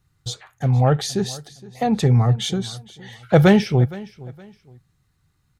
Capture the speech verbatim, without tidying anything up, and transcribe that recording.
a Marxist, anti-Marxist, eventually